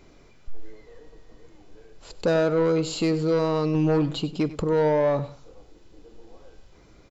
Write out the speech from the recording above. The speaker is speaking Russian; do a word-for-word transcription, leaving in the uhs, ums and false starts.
второй сезон мультики про